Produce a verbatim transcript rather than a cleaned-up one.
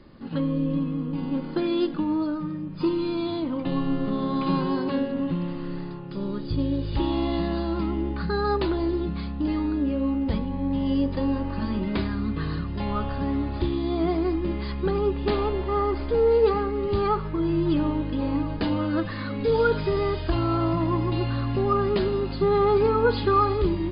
飞飞过街湾，不去想他们拥有美丽的太阳。我看见每天的夕阳也会有变化。我知道我一直有双